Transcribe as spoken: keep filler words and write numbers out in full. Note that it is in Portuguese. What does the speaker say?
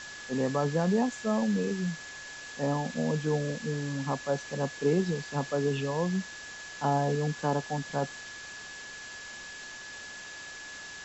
Ele é baseado em ação mesmo. É onde um, um rapaz que era preso, esse rapaz é jovem, aí um cara contrata